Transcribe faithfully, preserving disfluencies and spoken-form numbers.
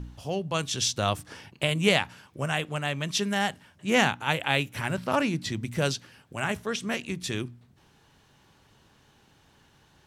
a whole bunch of stuff. And yeah, when I when I mentioned that, yeah, I, I kind of thought of you two because when I first met you two,